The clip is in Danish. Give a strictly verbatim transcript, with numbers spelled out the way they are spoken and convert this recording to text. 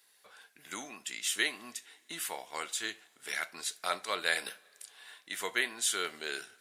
lunt i svinget i forhold til verdens andre lande. I forbindelse med